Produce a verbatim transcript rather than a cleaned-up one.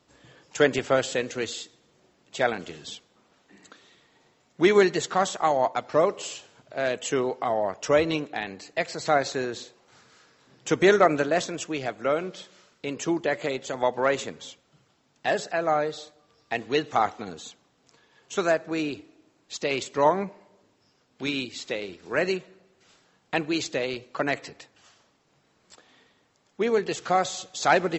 twenty-first century challenges. We will discuss our approach uh, to our training and exercises to build on the lessons we have learned in two decades of operations as allies and with partners, so that we stay strong, we stay ready, and we stay connected. We will discuss cyber